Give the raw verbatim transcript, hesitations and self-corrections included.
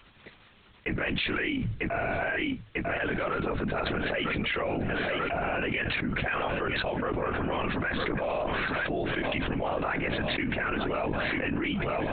Eventually, uh, the helicopters of Fantasma take control. Uh, they get a two count after a top rope broken run from Escobar. four fifty from Wild, that gets a two count as well. Then Reed